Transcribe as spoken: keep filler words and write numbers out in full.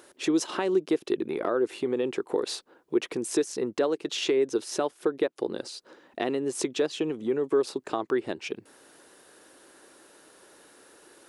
She was highly gifted in the art of human intercourse, which consists in delicate shades of self-forgetfulness and in the suggestion of universal comprehension.